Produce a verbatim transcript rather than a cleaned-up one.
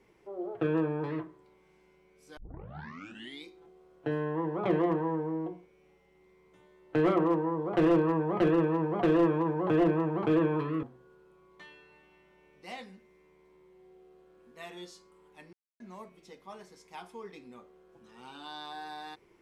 Then there is another note which I call as a scaffolding note.